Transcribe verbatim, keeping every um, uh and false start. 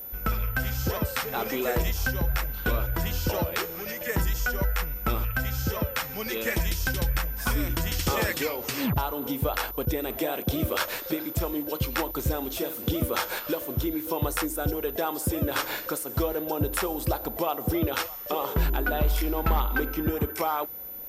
I be like, what? Uh, yo, I don't give up, but then I gotta give her. Baby, tell me what you want, cause I'm a chef forgiver. Love forgive me for my sins, I know that I'm a sinner. Cause I got them on the toes like a ballerina. Uh, I like you know ma, make you know the pride.